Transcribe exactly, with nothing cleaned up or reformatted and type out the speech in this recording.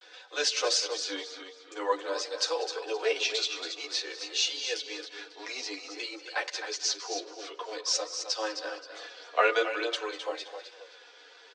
Liz trusts him doing no organizing at all, but in a way she doesn't really need to. I mean, she has been leading the activist pool for quite some time now. I remember in twenty twenty,